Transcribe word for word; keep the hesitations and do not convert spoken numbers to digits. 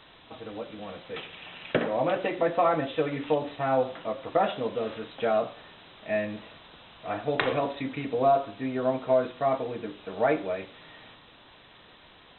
of what you want to see. So I'm going to take my time and show you folks how a professional does this job, and I hope it helps you people out to do your own cars properly the, the right way.